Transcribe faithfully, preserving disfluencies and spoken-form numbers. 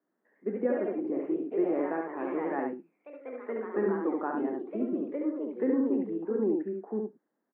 विद्यापति जैसी प्रेरणा छाया आई। फिल्म तो कामयाब थी, फिल्म के गीतों ने भी खूब